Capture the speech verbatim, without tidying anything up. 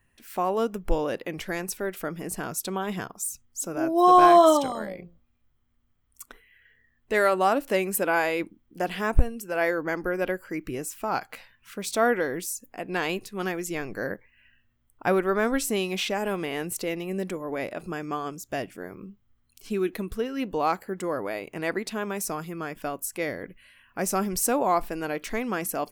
followed the bullet and transferred from his house to my house. So that's Whoa. the backstory. There are a lot of things that I that happened that I remember that are creepy as fuck. For starters, at night when I was younger, I would remember seeing a shadow man standing in the doorway of my mom's bedroom. He would completely block her doorway, and every time I saw him, I felt scared. I saw him so often that I trained myself